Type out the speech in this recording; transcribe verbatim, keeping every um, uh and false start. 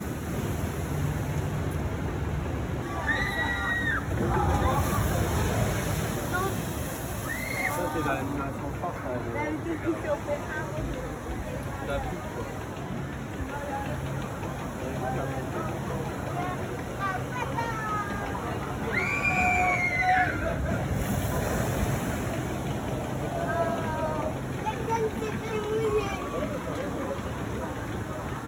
C'est l'animation forte. La pub, quoi.